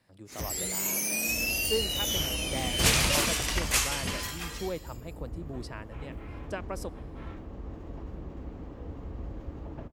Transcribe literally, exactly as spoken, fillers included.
อยู่ตลอดเวลาซึ่งถ้าเป็นสีแดงเขาก็จะเชื่อกันว่าจะยิ่งช่วยทำให้คนที่บูชานั้นเนี่ยจะประสบ